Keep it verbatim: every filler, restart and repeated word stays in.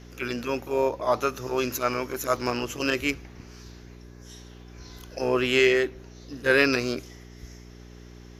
परिंदों को आदत हो इंसानों के साथ मानूस होने की और ये डरे नहीं।